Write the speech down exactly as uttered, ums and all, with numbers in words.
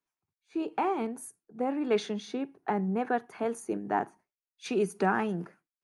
She ends their relationship and never tells him that she is dying.